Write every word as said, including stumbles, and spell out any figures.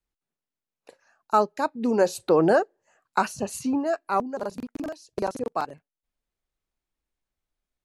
Al cap d'una estona, assassina a una de les víctimes i al seu pare.